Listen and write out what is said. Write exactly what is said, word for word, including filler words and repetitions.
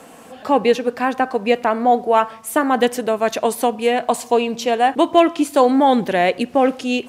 kobiet, żeby każda kobieta mogła sama decydować o sobie, o swoim ciele, bo Polki są mądre i Polki